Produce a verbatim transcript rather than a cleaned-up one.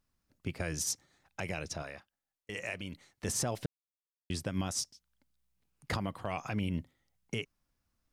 because I got to tell you, I mean, the self issues that must come across, I mean, it,